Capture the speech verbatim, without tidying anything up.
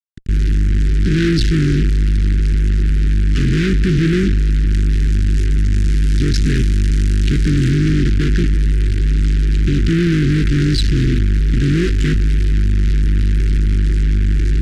Eso, trabajo, ¿no? Ya está, ya terminó el reparto. Y tú me lo que es por, ¿no?